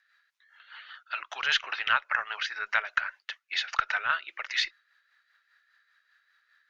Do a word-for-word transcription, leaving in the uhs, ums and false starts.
El curs és coordinat per la Universitat d'Alacant i Softcatalà hi participa.